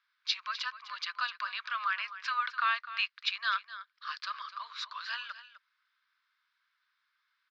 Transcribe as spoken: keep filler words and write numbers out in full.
जी बचत म्हज्या कल्पनेप्रमाणे चड काळ तिगची ना हाचो म्हाका हुस्को जाल्लो.